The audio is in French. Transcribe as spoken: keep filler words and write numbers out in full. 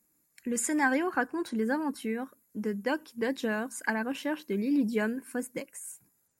Le scénario raconte les aventures de Duck Dodgers à la recherche de l'Illudium Phosdex.